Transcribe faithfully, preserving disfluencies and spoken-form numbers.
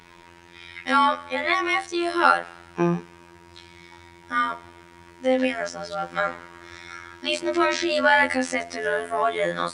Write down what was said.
Ja, jag lämnar efter gehör. Mm. Ja, det menas alltså att man lyssnar på en skiva eller kassetter eller radio eller något.